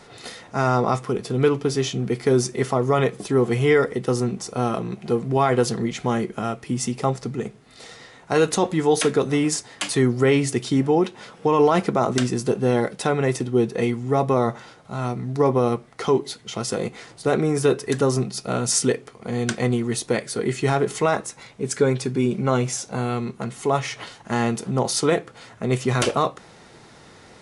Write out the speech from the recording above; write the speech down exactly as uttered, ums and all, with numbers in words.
Um, I've put it to the middle position because if I run it through over here, it doesn't, um, the wire doesn't reach my uh, P C comfortably. At the top you've also got these to raise the keyboard. What I like about these is that they're terminated with a rubber um, rubber coat, shall I say. So that means that it doesn't uh, slip in any respect. So if you have it flat, it's going to be nice um, and flush and not slip, and if you have it up,